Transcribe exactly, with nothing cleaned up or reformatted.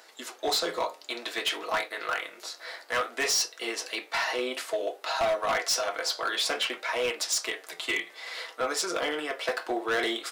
You've also got individual lightning lanes. Now this is a paid for per ride service where you're essentially paying to skip the queue. Now this is only applicable really